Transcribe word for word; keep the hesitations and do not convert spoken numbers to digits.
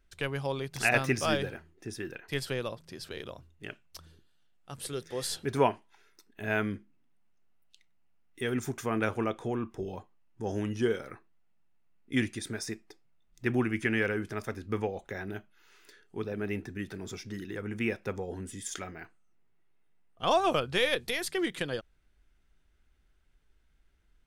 Ska vi ha lite standby? Nej, tills vidare. Tills vidare. Tills vidare. Tills vidare. Ja. Absolut, boss. Vet du vad? Um, jag vill fortfarande hålla koll på vad hon gör yrkesmässigt. Det borde vi kunna göra utan att faktiskt bevaka henne. Och därmed inte bryta någon sorts deal. Jag vill veta vad hon sysslar med. Ja, det, det ska vi kunna göra.